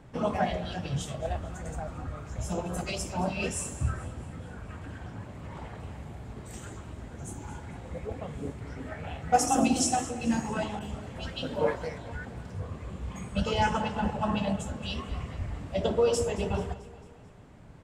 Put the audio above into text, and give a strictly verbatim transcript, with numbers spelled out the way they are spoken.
Profile application. Wala pang sinasabi. So, it's a case voice. Mas mabilis lang po ginagawa yung meeting ko. May kaya kami lang po kami ng tubig. Ito po is pwede mag